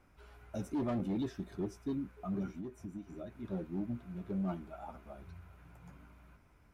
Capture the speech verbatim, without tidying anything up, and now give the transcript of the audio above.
Als evangelische Christin engagiert sie sich seit ihrer Jugend in der Gemeindearbeit.